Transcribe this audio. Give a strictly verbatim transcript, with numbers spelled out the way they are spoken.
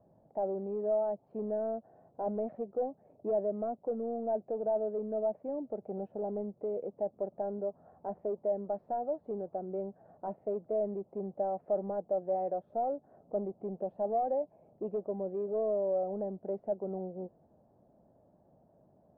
Estados Unidos, a China, a México, y además con un alto grado de innovación, porque no solamente está exportando aceites envasados, sino también aceites en distintos formatos de aerosol, con distintos sabores, y que, como digo, es una empresa con un